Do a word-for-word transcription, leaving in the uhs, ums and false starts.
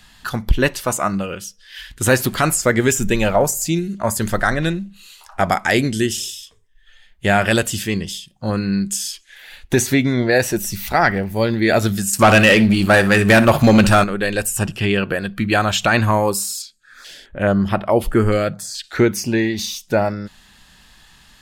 komplett was anderes. Das heißt, du kannst zwar gewisse Dinge rausziehen aus dem Vergangenen, aber eigentlich ja relativ wenig. Und deswegen wäre es jetzt die Frage, wollen wir, also es war dann ja irgendwie, weil, weil wir haben noch momentan oder in letzter Zeit die Karriere beendet. Bibiana Steinhaus ähm, hat aufgehört kürzlich, dann